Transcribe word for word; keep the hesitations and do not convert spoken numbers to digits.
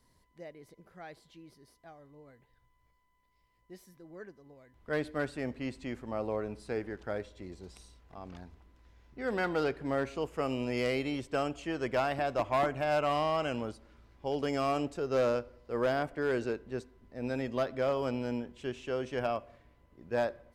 that is in Christ Jesus our Lord. This is the word of the Lord. Grace, mercy, and peace to you from our Lord and Savior Christ Jesus. Amen. You remember the commercial from the eighties, don't you? The guy had the hard hat on and was holding on to the, the rafter as it just, and then he'd let go, and then it just shows you how that